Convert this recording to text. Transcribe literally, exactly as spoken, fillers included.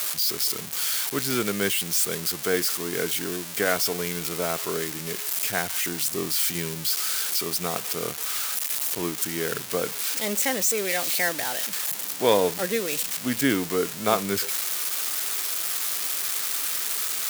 system, which is an emissions thing. So basically, as your gasoline is evaporating, it captures those fumes so as not to pollute the air. But in Tennessee, we don't care about it. Well, or do we? We do, but not in this.